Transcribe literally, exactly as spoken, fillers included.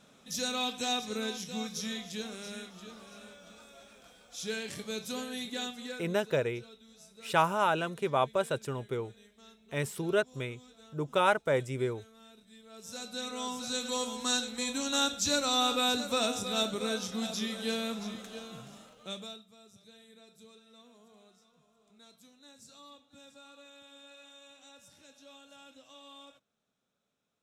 چرا قبرش کوچیکه شیخ به تو میگم इन करे शाह आलम खे वापसि अचणो पियो ऐं सूरत में ॾुकार पइजी वियो। من میدونم چرا ابوالفضل قبرش کوچیکه ابوالفضل غیرت الله نتونست آب ببره از خجالت آب